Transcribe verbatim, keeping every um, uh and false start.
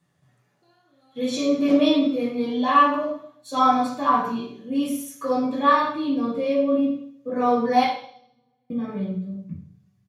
Recentemente nel lago sono stati riscontrati notevoli problemi di inquinamento.